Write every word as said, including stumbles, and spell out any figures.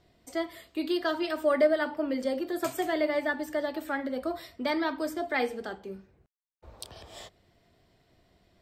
है क्योंकि काफी अफोर्डेबल आपको मिल जाएगी। तो सबसे पहले गाइज आप इसका जाके फ्रंट देखो, देन मैं आपको इसका प्राइस बताती हूँ।